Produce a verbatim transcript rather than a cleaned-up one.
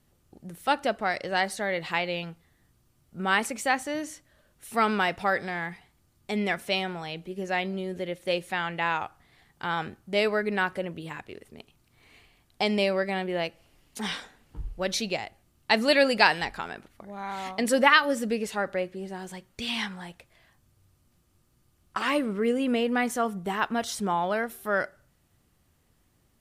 the fucked up part is I started hiding my successes from my partner and their family because I knew that if they found out, um, they were not going to be happy with me. And they were going to be like, what'd she get? I've literally gotten that comment before. Wow. And so that was the biggest heartbreak because I was like, damn, like, I really made myself that much smaller for